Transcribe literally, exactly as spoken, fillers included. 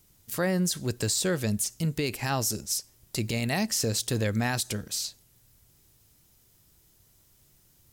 friends with the servants in big houses, to gain access to their masters.